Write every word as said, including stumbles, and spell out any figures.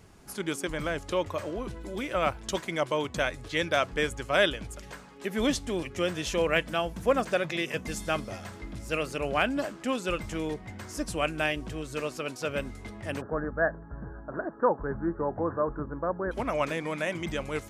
Studio seven Live Talk, we are talking about uh, gender-based violence. If you wish to join the show right now, phone us directly at this number, zero zero one, two zero two, six one nine, two zero seven seven, and we'll call you back. Live Talk, as usual, goes out to Zimbabwe on our nine oh nine medium wave